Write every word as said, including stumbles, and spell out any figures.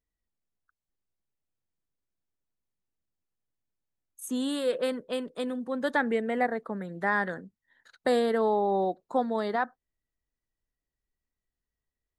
Sí, en, en, en un punto también me la recomendaron, pero como era